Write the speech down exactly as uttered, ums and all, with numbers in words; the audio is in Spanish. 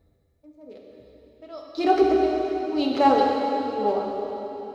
En serio. Pero quiero que te quede muy en claro, Lisboa.